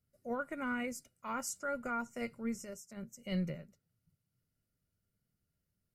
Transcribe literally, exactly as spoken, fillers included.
Organized Ostrogothic resistance ended.